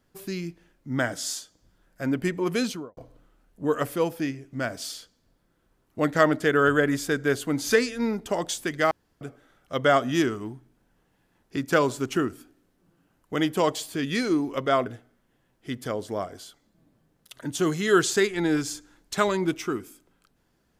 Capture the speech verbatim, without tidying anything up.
filthy mess. And the people of Israel were a filthy mess. One commentator I read, he said this: when Satan talks to God about you, he tells the truth. When he talks to you about it, he tells lies. And so here Satan is telling the truth.